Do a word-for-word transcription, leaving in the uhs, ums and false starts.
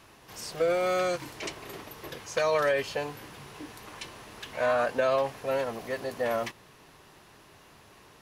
Smooth acceleration. Uh, no, I'm getting it down.